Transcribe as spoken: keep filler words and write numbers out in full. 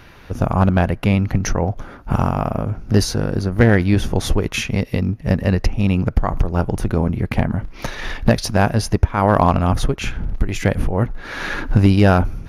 with uh, automatic gain control. Uh, this uh, is a very useful switch in, in, in attaining the proper level to go into your camera. Next to that is the power on and off switch. Pretty straightforward. The uh,